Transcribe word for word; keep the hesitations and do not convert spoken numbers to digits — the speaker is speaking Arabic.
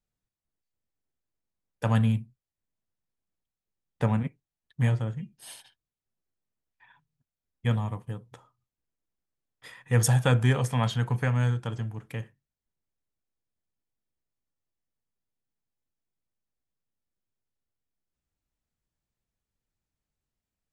تمانين. تمانين. مية وتلاتين. يا نهار ابيض. هي مساحتها قد ايه اصلا عشان يكون فيها مية وتلاتين بركة؟